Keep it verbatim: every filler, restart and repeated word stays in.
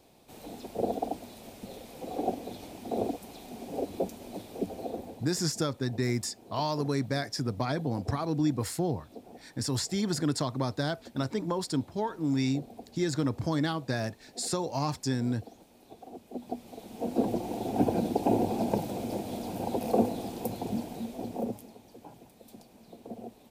This is stuff that dates all the way back to the Bible and probably before. And so Steve is going to talk about that. And I think most importantly, he is going to point out that so often